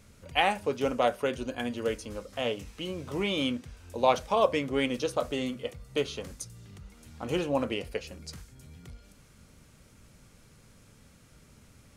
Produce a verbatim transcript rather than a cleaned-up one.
F, or do you want to buy a fridge with an energy rating of A? Being green, a large part of being green is just about being efficient. And who doesn't want to be efficient?